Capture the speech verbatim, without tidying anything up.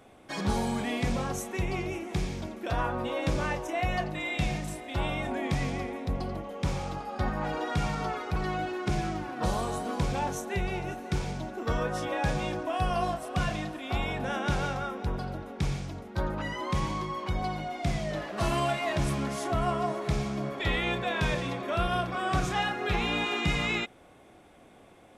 Гнули мосты, камни матеры, спины. Воздух остыл клочьями полз по витринам. Поезд ушел, ты далеко, может быть.